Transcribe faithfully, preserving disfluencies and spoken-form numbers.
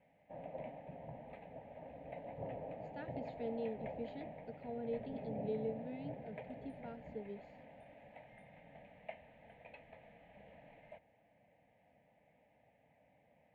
Staff is friendly and efficient, accommodating and delivering a pretty fast service.